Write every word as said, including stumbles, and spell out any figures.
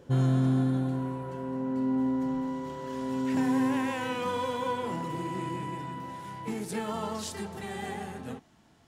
Идешь ты предо